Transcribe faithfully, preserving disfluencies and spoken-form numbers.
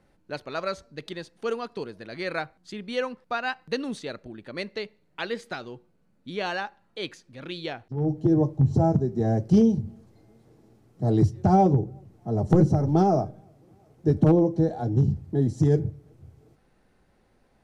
Las palabras de quienes fueron actores de la guerra sirvieron para denunciar públicamente al Estado y a la exguerrilla. Yo quiero acusar desde aquí al Estado, a la Fuerza Armada, de todo lo que a mí me hicieron.